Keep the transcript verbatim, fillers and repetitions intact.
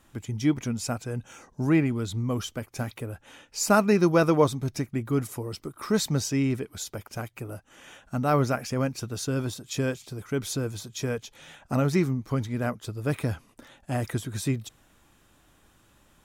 between Jupiter and Saturn really was most spectacular. Sadly, the weather wasn't particularly good for us, but Christmas Eve it was spectacular. And I was actually, I went to the service at church, to the crib service at church, and I was even pointing it out to the vicar, because uh, we could see